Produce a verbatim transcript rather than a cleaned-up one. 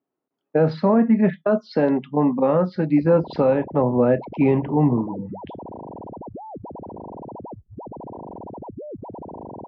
Das heutige Stadtzentrum war zu dieser Zeit noch weitgehend unbewohnt.